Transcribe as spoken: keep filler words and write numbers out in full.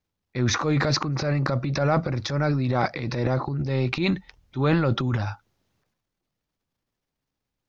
Eusko ikaskuntzaren kapitala pertsonak dira eta erakundeekin duen lotura.